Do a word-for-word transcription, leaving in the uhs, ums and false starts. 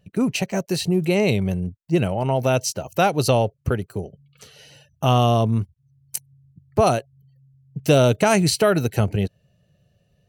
like, ooh, check out this new game, and, you know, on all that stuff. That was all pretty cool. Um, but the guy who started the company,